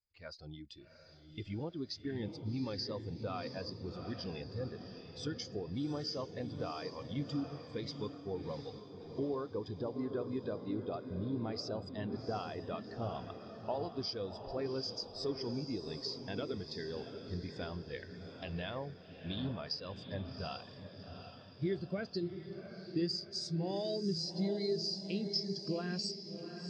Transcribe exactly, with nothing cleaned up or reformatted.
Cast on YouTube. If you want to experience Me, Myself, and Die as it was originally intended, search for Me, Myself, and Die on YouTube, Facebook, or Rumble. Or go to w w w dot me myself and die dot com. All of the show's playlists, social media links, and other material can be found there. And now, Me, Myself, and Die. Here's the question. This small, mysterious, ancient glass